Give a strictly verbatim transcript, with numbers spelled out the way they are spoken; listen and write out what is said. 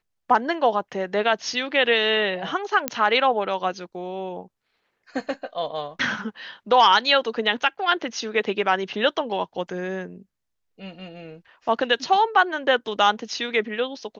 맞는 것 같아. 내가 지우개를 어, 항상 잘 잃어버려가지고, 어, 어. 너 아니어도 그냥 짝꿍한테 지우개 되게 많이 빌렸던 것 같거든. 응, 응, 응. 와, 근데 처음 봤는데도 나한테 지우개 빌려줬었구나.